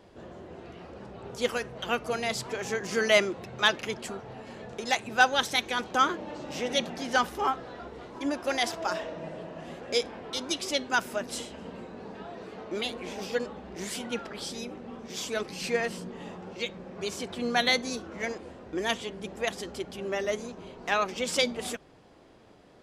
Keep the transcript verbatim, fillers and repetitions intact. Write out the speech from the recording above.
Qui re reconnaissent que je, je l'aime malgré tout. Il, a, il va avoir cinquante ans, j'ai des petits-enfants, ils ne me connaissent pas. Et il dit que c'est de ma faute. Mais je, je, je suis dépressive, je suis anxieuse, mais c'est une maladie. Je, maintenant j'ai découvert que c'était une maladie, alors j'essaye de survivre.